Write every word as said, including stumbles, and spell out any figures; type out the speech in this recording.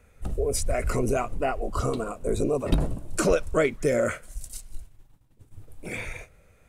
Once that comes out, that will come out. There's another clip right there.